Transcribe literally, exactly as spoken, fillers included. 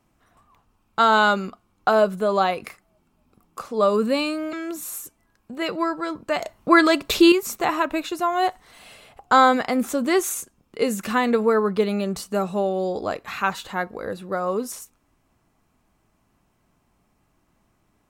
um, of the, like, clothings that were, re- that were, like, teased that had pictures on it. Um, and so this is kind of where we're getting into the whole, like, hashtag where's Rose